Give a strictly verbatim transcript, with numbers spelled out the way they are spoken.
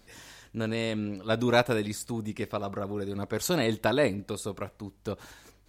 non è la durata degli studi che fa la bravura di una persona, è il talento soprattutto.